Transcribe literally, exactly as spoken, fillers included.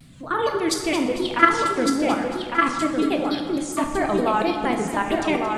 I understand that he asked for more after he had eaten the supper allotted by the dietary.